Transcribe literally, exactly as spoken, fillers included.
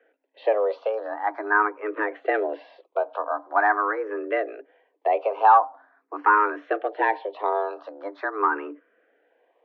should have received an economic impact stimulus, but for whatever reason didn't. They can help with filing a simple tax return to get your money.